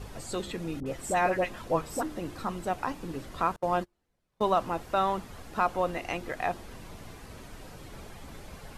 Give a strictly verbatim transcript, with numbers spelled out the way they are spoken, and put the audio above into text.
a social media Saturday, or if something comes up, I can just pop on, pull up my phone, pop on the Anchor F